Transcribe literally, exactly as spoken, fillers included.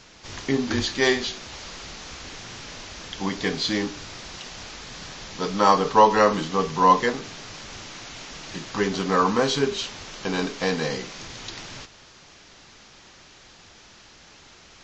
In this case, we can see that now the program is not broken. It prints an error message and an N A.